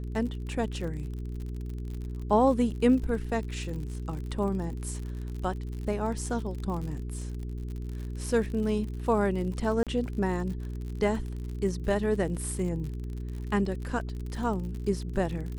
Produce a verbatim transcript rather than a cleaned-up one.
and treachery. All the imperfections are torments, but they are subtle torments. Certainly, for an intelligent man, death is better than sin, and a cut tongue is better